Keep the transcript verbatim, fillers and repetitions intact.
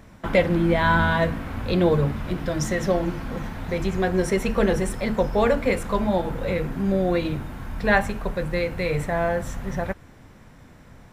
Maternidad en oro, entonces son uf, bellísimas. No sé si conoces el poporo, que es como eh, muy clásico pues de, de esas, de esas